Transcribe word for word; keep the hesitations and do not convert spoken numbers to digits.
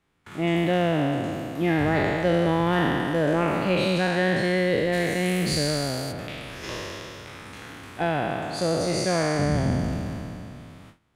And, uh, you know, like the mod, the modifications I've done to it and everything, so, uh, so let's get started.